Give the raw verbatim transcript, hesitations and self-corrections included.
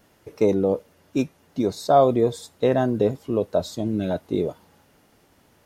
que los ictiosaurios eran de flotación negativa.